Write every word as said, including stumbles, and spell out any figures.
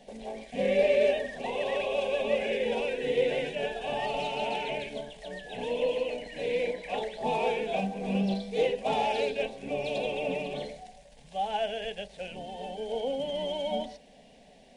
Waldeslos